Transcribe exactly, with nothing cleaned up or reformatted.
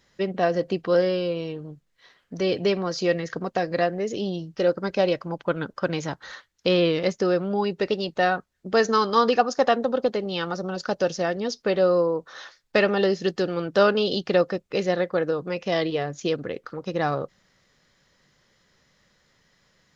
experimentado ese tipo de, de, de emociones como tan grandes y creo que me quedaría como con, con esa. Eh, estuve muy pequeñita, pues no, no digamos que tanto porque tenía más o menos catorce años, pero, pero me lo disfruté un montón y, y creo que ese recuerdo me quedaría siempre como que grabado.